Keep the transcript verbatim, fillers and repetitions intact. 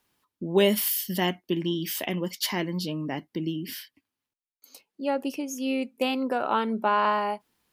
with that belief and with challenging that belief. Yeah, because you then go on by